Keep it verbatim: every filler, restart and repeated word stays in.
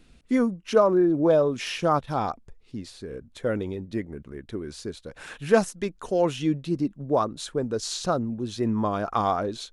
"You jolly well shut up," he said, turning indignantly to his sister, "just because you did it once when the sun was in my eyes.